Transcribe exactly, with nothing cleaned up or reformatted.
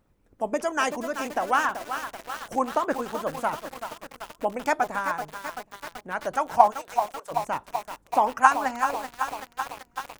ผมเป็นเจ้านายคุณก็จริงแต่ว่าคุณต้องไปคุยคุณสมศักดิ์ผมเป็นแค่ประธานนะแต่เจ้าของเจ้าของคุณสมศักดิ์สองครั้งแล้ว